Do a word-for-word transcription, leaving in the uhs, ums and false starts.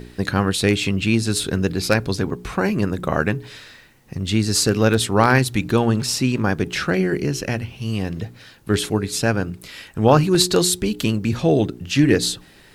the conversation, Jesus and the disciples, they were praying in the garden, and Jesus said, "Let us rise, be going, see, my betrayer is at hand." Verse forty-seven, "And while he was still speaking, behold, Judas,